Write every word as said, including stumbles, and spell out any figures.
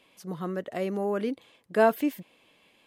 Mohaammed Ayimoo waliin gaaffiif